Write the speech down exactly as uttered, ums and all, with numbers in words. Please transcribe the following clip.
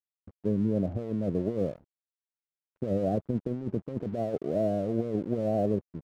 then you're in a whole nother world. So I think they need to think about uh, where, where all this is